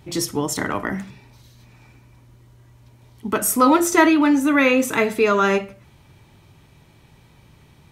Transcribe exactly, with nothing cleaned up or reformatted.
just will start over. But slow and steady wins the race, I feel like.